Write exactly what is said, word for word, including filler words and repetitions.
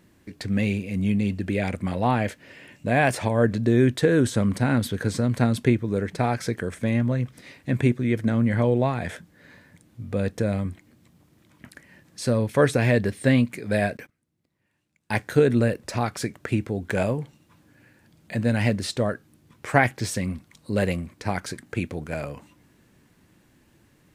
to me and you need to be out of my life. That's hard to do too sometimes, because sometimes people that are toxic are family and people you've known your whole life. But um, so first I had to think that I could let toxic people go, and then I had to start practicing letting toxic people go.